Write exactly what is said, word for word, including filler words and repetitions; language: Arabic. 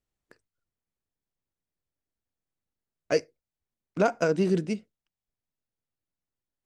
أي لا، دي غير دي.